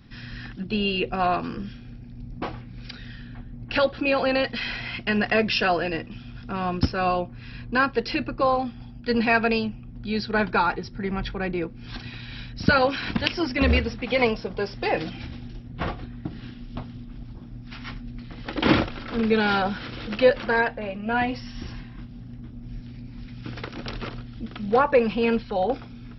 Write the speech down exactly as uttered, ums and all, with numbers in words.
the um, kelp meal in it and the eggshell in it. Um, so not the typical, didn't have any, use what I've got is pretty much what I do. So this is going to be the beginnings of this bin. I'm going to get that a nice whopping handful